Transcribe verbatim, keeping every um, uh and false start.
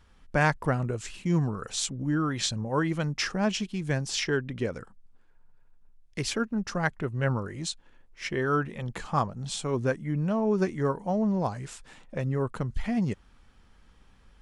background of humorous, wearisome, or even tragic events shared together. A certain tract of memories shared in common, so that you know that your own life and your companion